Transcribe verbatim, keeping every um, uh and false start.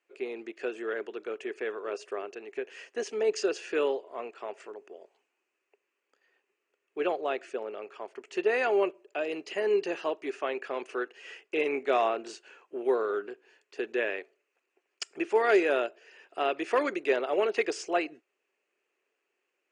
because you were able to go to your favorite restaurant and you could. This makes us feel uncomfortable. We don't like feeling uncomfortable. Today I want, I intend to help you find comfort in God's Word today. Before I, uh, uh, before we begin, I want to take a slight